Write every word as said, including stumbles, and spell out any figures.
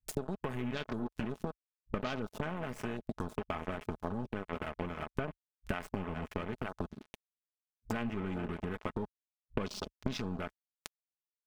سپاه با حیرت به او خیره شد و بعد از چند لحظه پیکاسو قهوه‌اش را تمام کرد و در حال رفتن دستمال را مشارک کرد و دید. زن جلوی او را گرفت و گفت: باشه، میشه اون دست